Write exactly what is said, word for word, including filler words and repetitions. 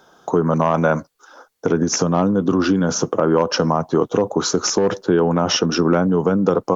tako imenovane tradicionalne družine, se pravi oče, mati, otrok, vseh sort je v našem življenju, vendar pa